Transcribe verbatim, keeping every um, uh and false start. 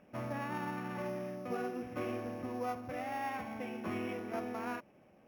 Quando sinto sua pressa em derramar